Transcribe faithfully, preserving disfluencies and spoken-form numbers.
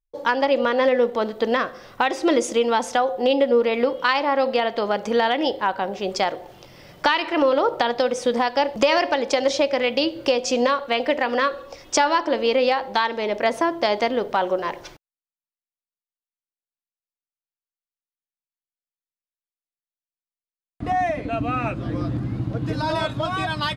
అందరి మన్ననలు పొందుతున్న అడుసుమల్లి శ్రీనివాసరావు నిండు నూరేళ్లు ఆయురారోగ్యాలతో వర్ధిల్లాలని ఆకాంక్షించారు. కార్యక్రమంలో తలతోటి సుధాకర్, దేవరపల్లి చంద్రశేఖర్ రెడ్డి, కె చిన్న, వెంకటరమణ, చవ్వాకుల వీరయ్య, దానబైన ప్రసాద్ తదితరులు పాల్గొన్నారు.